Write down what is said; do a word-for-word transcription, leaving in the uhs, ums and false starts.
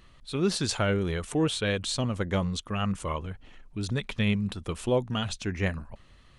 So this is how the aforesaid son of a gun's grandfather was nicknamed the Flogmaster General.